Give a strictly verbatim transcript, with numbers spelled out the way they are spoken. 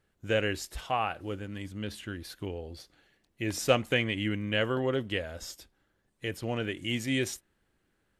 that is taught within these mystery schools is something that you never would have guessed. It's one of the easiest